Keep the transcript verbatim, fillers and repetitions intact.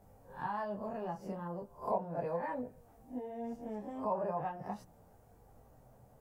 algo relacionado con Breogán, uh-huh. con Breogán Castelo.